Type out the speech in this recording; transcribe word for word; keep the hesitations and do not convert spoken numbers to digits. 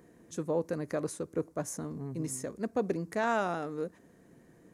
De volta naquela sua preocupação uhum. inicial. Não é para brincar...